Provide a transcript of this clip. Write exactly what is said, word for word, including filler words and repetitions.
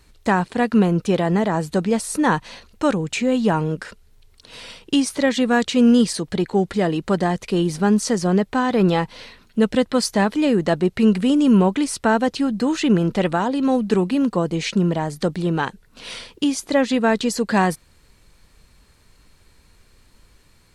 ta fragmentirana razdoblja sna, poručio je Young. Istraživači nisu prikupljali podatke izvan sezone parenja, no pretpostavljaju da bi pingvini mogli spavati u dužim intervalima u drugim godišnjim razdobljima. Istraživači su kazali